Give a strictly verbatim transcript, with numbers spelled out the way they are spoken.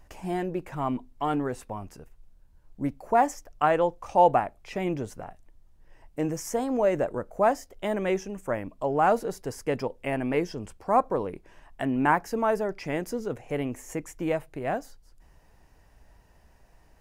can become unresponsive. Request idle callback changes that. In the same way that request animation frame allows us to schedule animations properly and maximize our chances of hitting sixty F P S,